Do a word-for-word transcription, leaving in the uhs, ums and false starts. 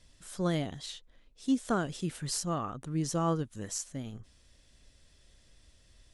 Flash, he thought he foresaw the result of this thing.